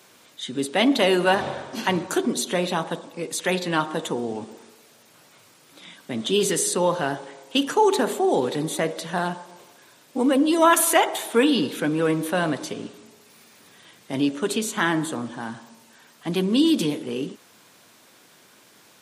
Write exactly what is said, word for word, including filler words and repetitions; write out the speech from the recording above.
She was bent over and couldn't straight up, straighten up at all. When Jesus saw her, he called her forward and said to her, "Woman, you are set free from your infirmity." Then he put his hands on her, and immediately